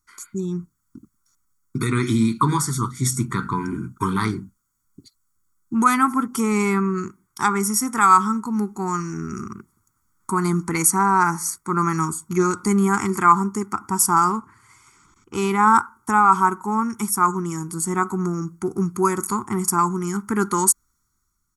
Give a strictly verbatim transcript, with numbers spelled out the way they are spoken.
Sí. Pero, ¿y cómo haces logística con online? Bueno, porque mm, a veces se trabajan como con, con empresas, por lo menos yo tenía el trabajo antepasado, era trabajar con Estados Unidos, entonces era como un, pu- un puerto en Estados Unidos, pero todo